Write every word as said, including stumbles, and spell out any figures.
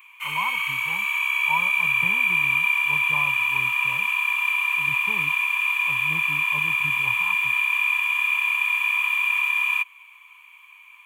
A lot of people are abandoning what God's word says for the sake of making other people happy.